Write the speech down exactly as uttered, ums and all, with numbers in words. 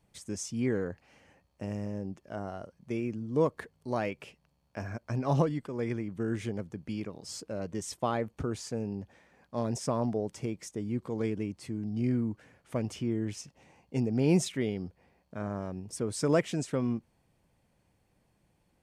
this year, and uh, they look like uh, an all-ukulele version of the Beatles. Uh, this five-person ensemble takes the ukulele to new frontiers in the mainstream. Um, so selections from